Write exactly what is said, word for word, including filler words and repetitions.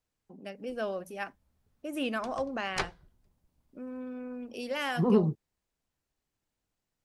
Đặc bây giờ chị ạ, cái gì nó cũng ông bà. Ừm, ý là kiểu